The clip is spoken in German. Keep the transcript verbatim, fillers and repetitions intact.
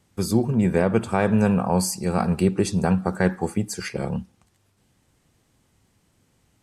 Versuchen die Werbetreibenden aus ihrer angeblichen Dankbarkeit Profit zu schlagen.